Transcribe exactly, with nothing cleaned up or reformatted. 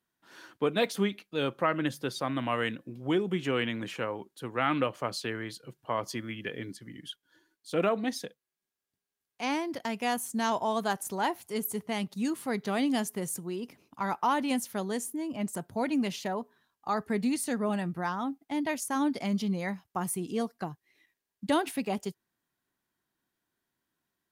But next week, the Prime Minister Sanna Marin will be joining the show to round off our series of party leader interviews. So don't miss it. And I guess now all that's left is to thank you for joining us this week, our audience for listening and supporting the show, our producer Ronan Brown, and our sound engineer Pasi Ilkka. Don't forget to